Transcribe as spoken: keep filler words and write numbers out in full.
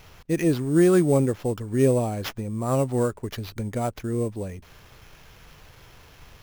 It is really wonderful to realize the amount of work which has been got through of late.